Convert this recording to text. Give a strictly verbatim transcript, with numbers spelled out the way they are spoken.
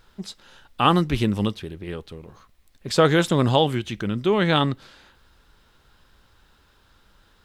aan het begin van de Tweede Wereldoorlog. Ik zou gerust nog een half uurtje kunnen doorgaan,